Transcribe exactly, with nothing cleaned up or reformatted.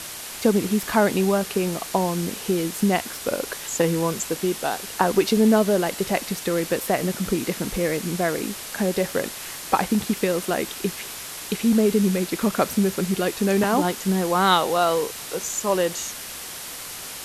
told me that he's currently working on his next book. So he wants the feedback. Uh, which is another like detective story, but set in a completely different period and very kind of different. But I think he feels like if if he made any major cock-ups in this one, he'd like to know now. I'd like to know. Wow, well, a solid